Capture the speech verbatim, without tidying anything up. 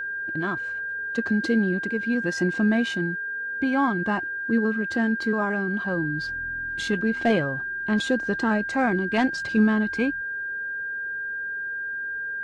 enough to continue to give you this information. Beyond that, we will return to our own homes. Should we fail, and should the tide turn against humanity,